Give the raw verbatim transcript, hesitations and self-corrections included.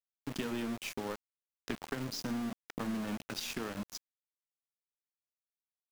Gilliam Short, The Crimson Permanent Assurance.